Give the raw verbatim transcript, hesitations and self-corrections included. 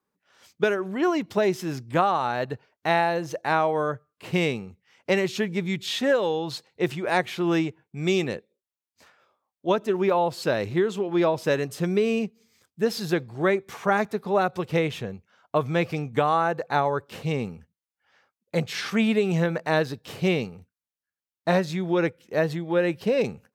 But it really places God as our king. And it should give you chills if you actually mean it. What did we all say? Here's what we all said. And to me, this is a great practical application of making God our king and treating him as a king, as you would a, as you would a king.